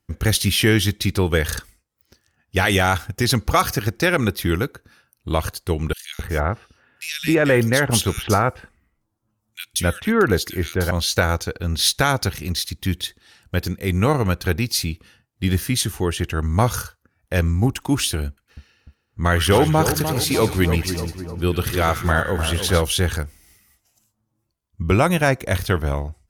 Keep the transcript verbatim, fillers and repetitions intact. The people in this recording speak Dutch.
een prestigieuze titel weg. Ja, ja, het is een prachtige term natuurlijk, lacht Tom de Graaf, die alleen nergens op slaat. Natuurlijk is de Raad van State een statig instituut met een enorme traditie die de vicevoorzitter mag en moet koesteren. Maar zo machtig is hij ook weer niet, wil de Graaf maar over zichzelf zeggen. Belangrijk echter wel